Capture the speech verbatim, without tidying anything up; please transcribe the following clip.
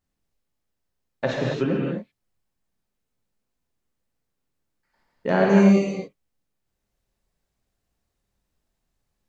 أشكي تقولي؟ يعني